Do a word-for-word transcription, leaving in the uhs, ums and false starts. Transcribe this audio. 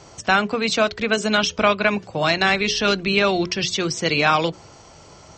Stanković otkriva za naš program ko je najviše odbijao učešće u serijalu